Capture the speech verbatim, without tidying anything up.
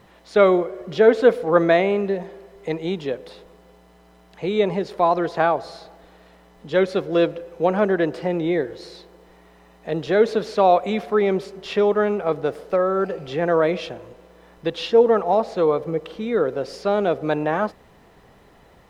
So Joseph remained in Egypt, he and his father's house. Joseph lived one hundred ten years. And Joseph saw Ephraim's children of the third generation, the children also of Machir, the son of Manasseh.